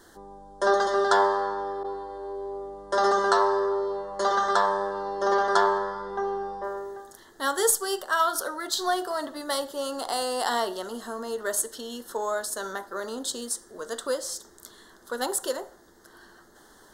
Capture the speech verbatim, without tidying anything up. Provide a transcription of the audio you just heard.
Now this week I was originally going to be making a uh, yummy homemade recipe for some macaroni and cheese with a twist for Thanksgiving.